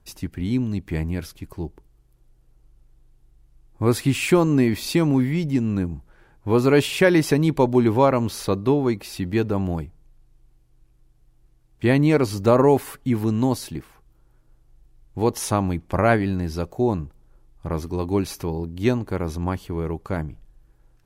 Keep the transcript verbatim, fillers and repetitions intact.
гостеприимный пионерский клуб. Восхищенные всем увиденным, возвращались они по бульварам Садовой к себе домой. Пионер здоров и вынослив. Вот самый правильный закон, разглагольствовал Генка, размахивая руками.